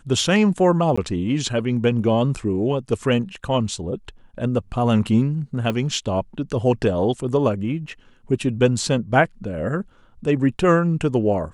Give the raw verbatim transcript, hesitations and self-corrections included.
the same formalities having been gone through at the French consulate, and the palanquin having stopped at the hotel for the luggage, which had been sent back there, they returned to the wharf.